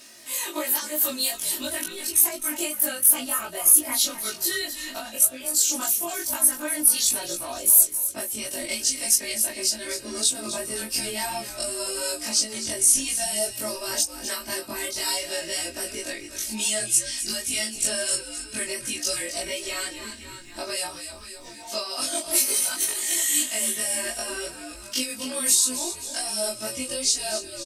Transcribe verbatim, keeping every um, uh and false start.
Por esempio, fëmijët më tërmini që kësaj përket kësaj jabe, si ka qenë për ty, eksperiencë shumë të fortë, pasa më rëndësishme The Voice. Patjetër, e gjithë eksperjenca ka qenë e mrekullueshme, por patjetër kjo javë ka qenë intensive, provash, nata e parë live dhe patjetër fëmijët duhet të jenë të përgatitur edhe janë, apo jo? Po. Edhe kemi punuar shumë, patjetër që